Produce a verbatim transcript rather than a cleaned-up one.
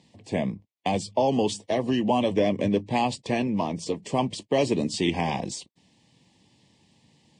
Tim, as almost every one of them in the past ten months of Trump's presidency has.